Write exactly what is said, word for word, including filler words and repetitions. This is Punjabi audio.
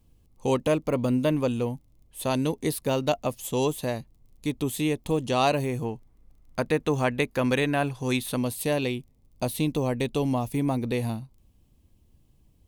ਹੋਟਲ ਪ੍ਰਬੰਧਨ ਵੱਲੋਂ, ਸਾਨੂੰ ਇਸ ਗੱਲ ਦਾ ਅਫ਼ਸੋਸ ਹੈ ਕਿ ਤੁਸੀਂ ਇੱਥੋਂ ਜਾ ਰਹੇ ਹੋ ਅਤੇ ਤੁਹਾਡੇ ਕਮਰੇ ਨਾਲ ਹੋਈ ਸਮੱਸਿਆ ਲਈ ਅਸੀਂ ਤੁਹਾਡੇ ਤੋਂ ਮੁਆਫ਼ੀ ਮੰਗਦੇ ਹਾਂ।